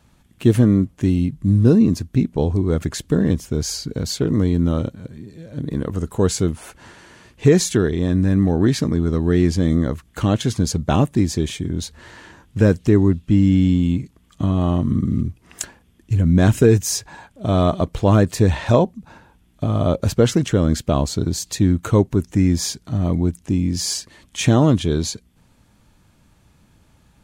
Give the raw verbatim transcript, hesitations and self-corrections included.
given the millions of people who have experienced this, uh, certainly in the, I mean, over the course of history, and then more recently with a raising of consciousness about these issues, that there would be, um, you know, methods uh, applied to help, uh, especially trailing spouses, to cope with these uh, with these challenges.